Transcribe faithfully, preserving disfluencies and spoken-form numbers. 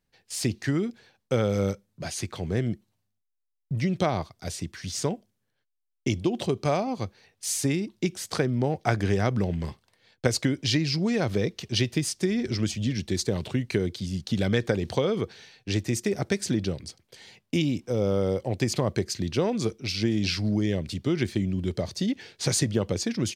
c'est que euh, bah, c'est quand même, d'une part, assez puissant, et d'autre part, c'est extrêmement agréable en main. Parce que j'ai joué avec, j'ai testé, je me suis dit, je vais tester un truc qui, qui la mette à l'épreuve, j'ai testé Apex Legends. Et euh, en testant Apex Legends, j'ai joué un petit peu, j'ai fait une ou deux parties, ça s'est bien passé, je me suis